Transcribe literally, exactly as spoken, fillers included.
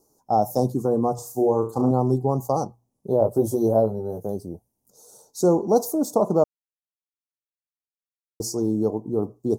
Uh, thank you very much for coming on League One Fun. Yeah, I appreciate you having me, man. Thank you. So let's first talk about, obviously, you'll, you'll be